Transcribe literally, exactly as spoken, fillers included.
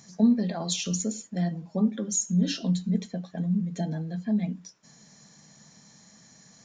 des Umweltausschusses werden grundlos Misch- und Mitverbrennung miteinander vermengt.